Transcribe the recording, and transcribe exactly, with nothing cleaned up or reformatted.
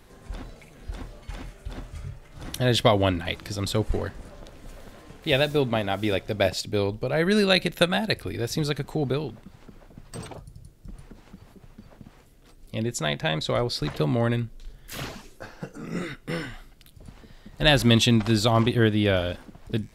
And I just bought one knight because I'm so poor. Yeah, that build might not be like the best build, but I really like it thematically. That seems like a cool build. And it's nighttime, so I will sleep till morning. And as mentioned, the zombie or the uh, the